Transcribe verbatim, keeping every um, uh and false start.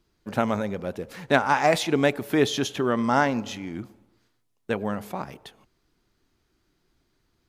every time I think about that. Now, I ask you to make a fist just to remind you that we're in a fight.